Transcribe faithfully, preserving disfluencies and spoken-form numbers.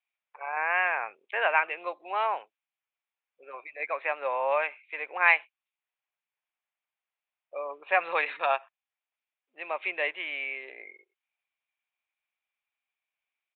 À, Chết ở làng địa ngục đúng không? Rồi phim đấy cậu xem rồi, phim đấy cũng hay. Ờ, xem rồi nhưng mà nhưng mà phim đấy thì